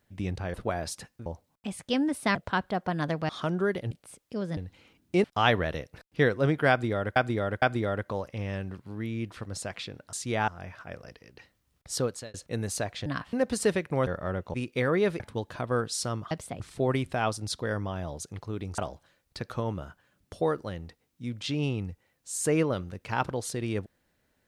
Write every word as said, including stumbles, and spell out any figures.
the entire West. I skimmed the sound, popped up on other websites. Hundred and it was an. In, I read it. Here, let me grab the article, grab the article, grab the article, and read from a section. Seattle I highlighted. So it says in this section, Enough. in the Pacific Northwest article, the area of it will cover some Website. forty thousand square miles, including Seattle, Tacoma, Portland, Eugene, Salem, the capital city of